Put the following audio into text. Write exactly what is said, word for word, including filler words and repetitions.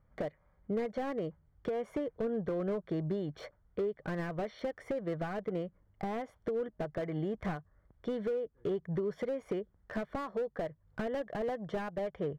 कर न जाने कैसे उन दोनों के बीच एक अनावश्यक से विवाद ने ऐस तूल पकड़ ली था कि वे एक दूसरे से खफा होकर अलग अलग जा बैठे।